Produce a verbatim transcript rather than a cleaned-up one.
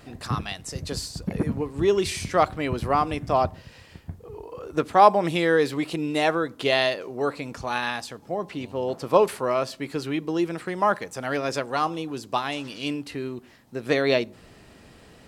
comments. It just, it, what really struck me was Romney thought the problem here is we can never get working class or poor people to vote for us because we believe in free markets. And I realized that Romney was buying into the very idea